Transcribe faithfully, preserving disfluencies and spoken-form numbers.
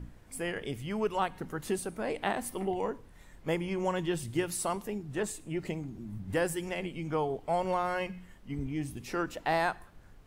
there. If you would like to participate, ask the Lord. Maybe you want to just give something. Just you can designate it. You can go online. You can use the church app.